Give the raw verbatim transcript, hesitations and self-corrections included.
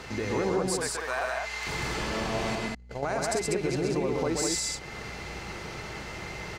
We're going to stick with that. And last, get this needle in place.